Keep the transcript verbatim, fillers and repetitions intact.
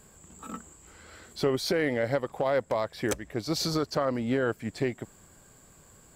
So I was saying I have a quiet box here because this is a time of year if you take